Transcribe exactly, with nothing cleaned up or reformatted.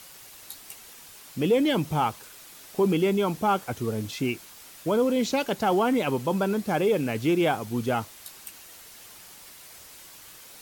Millennium Park, ko Millennium Park a turance, wani wurin shakatawa ne a babban birnin tarayyar Najeriya, Abuja.